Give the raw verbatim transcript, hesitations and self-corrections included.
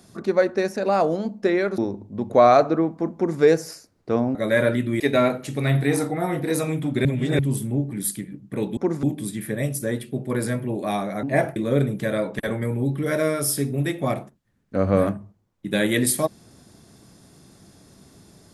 porque vai ter, sei lá, um terço do quadro por, por vez. A Então, galera ali do que dá, tipo, na empresa, como é uma empresa muito grande, muitos núcleos que por produtos diferentes, daí, tipo, por exemplo, a, a App Learning, que era, que era o meu núcleo, era segunda e quarta, né? aham. E daí eles